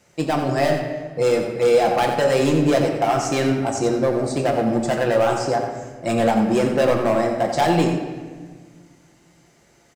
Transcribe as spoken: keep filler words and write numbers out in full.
única mujer, eh, eh, aparte de India, que estaba haciendo, haciendo música con mucha relevancia en el ambiente de los noventa. Charlie.